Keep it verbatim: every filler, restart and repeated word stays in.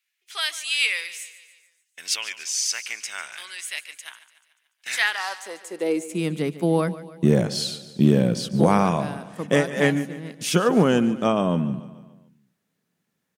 plus years. And it's only the second time. Only the second time. That Shout is... out to today's T M J four. Yes, yes. For, wow. Uh, and, and Sherwin, um,